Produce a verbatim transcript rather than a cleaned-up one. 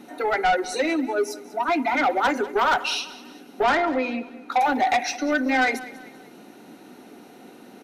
during our Zoom was, why now? Why the rush? Why are we calling the extraordinary